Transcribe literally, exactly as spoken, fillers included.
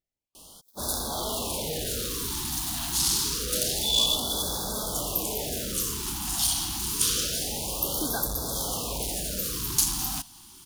是的。